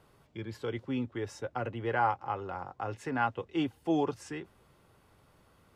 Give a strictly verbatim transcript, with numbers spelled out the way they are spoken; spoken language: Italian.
il ristori quinquies arriverà alla, al Senato e forse